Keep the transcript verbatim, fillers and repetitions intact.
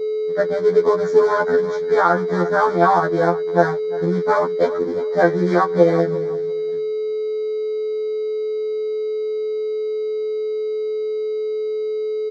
Perché di come sono una principiante, se non mi odia, cioè, mi fa un casino che...